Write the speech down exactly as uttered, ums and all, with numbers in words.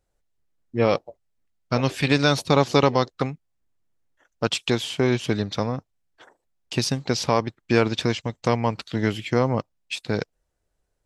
Ya ben o freelance taraflara baktım. Açıkçası şöyle söyleyeyim sana. Kesinlikle sabit bir yerde çalışmak daha mantıklı gözüküyor ama işte